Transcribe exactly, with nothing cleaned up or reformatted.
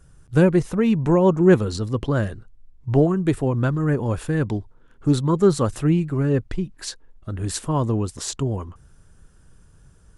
There be three broad rivers of the plain, born before memory or fable, whose mothers are three grey peaks, and whose father was the storm.